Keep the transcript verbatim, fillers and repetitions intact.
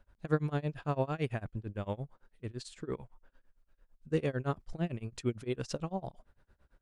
Never mind how I happen to know, it is true. They are not planning to invade us at all.